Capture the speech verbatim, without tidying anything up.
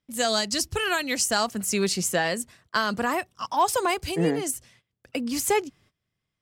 Zilla, just put it on yourself and see what she says. Um, but I also, my opinion mm-hmm. is, you said